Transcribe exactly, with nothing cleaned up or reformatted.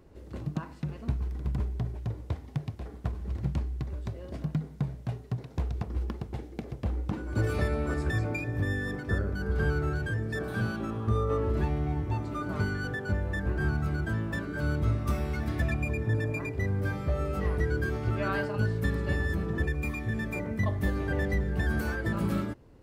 Come back to middle. Go to the other side. That's excellent. Good girl. Too far. Keep your eyes on it.